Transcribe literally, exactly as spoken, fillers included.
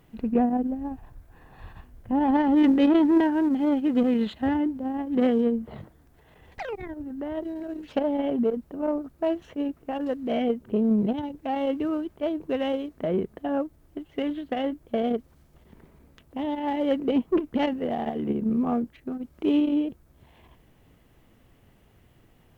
Gala kalbinden neydi sandalye bello şehri tofası kalbetin ne kalu tevreyi tofası şehri kalbin tevrali mevcuti